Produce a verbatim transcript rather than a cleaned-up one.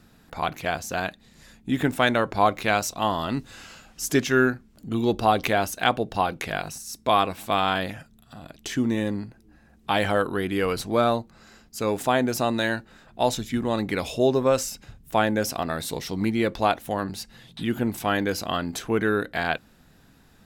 podcasts at. You can find our podcasts on Stitcher, Google Podcasts, Apple Podcasts, Spotify, uh, TuneIn, iHeartRadio as well. So find us on there. Also, if you want to get a hold of us, find us on our social media platforms. You can find us on Twitter at